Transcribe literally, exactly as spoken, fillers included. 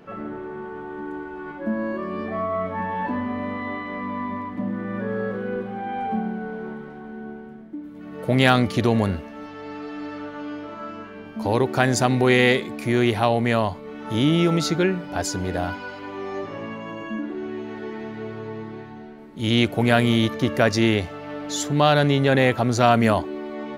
공양 기도문. 거룩한 산보에 귀의 하오며 이 음식을 받습니다. 이 공양이 있기까지 수많은 인연에 감사하며